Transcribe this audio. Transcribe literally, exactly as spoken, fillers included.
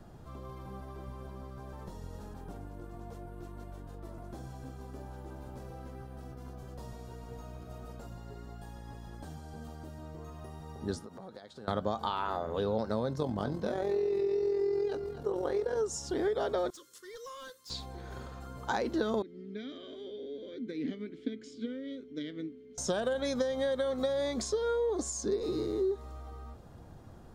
Is the bug actually not about? Ah, we won't know until Monday at the latest. We don't know until pre-launch. I don't know. They haven't fixed it. They haven't said anything. I don't think so. We'll see.